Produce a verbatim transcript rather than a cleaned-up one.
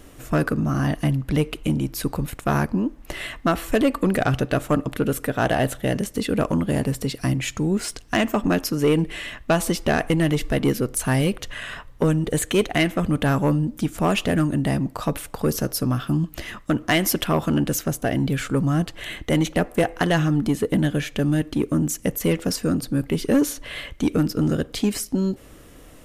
Folge mal einen Blick in die Zukunft wagen. Mal völlig ungeachtet davon, ob du das gerade als realistisch oder unrealistisch einstufst. Einfach mal zu sehen, was sich da innerlich bei dir so zeigt. Und es geht einfach nur darum, die Vorstellung in deinem Kopf größer zu machen und einzutauchen in das, was da in dir schlummert. Denn ich glaube, wir alle haben diese innere Stimme, die uns erzählt, was für uns möglich ist, die uns unsere tiefsten